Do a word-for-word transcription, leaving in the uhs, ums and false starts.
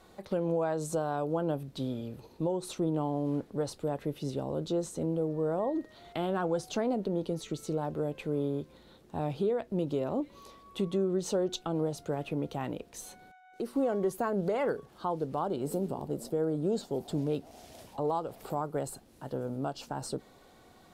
Jacqueline was uh, one of the most renowned respiratory physiologists in the world, and I was trained at the McKinstry Laboratory uh, here at McGill to do research on respiratory mechanics. If we understand better how the body is involved, it's very useful to make a lot of progress at a much faster pace.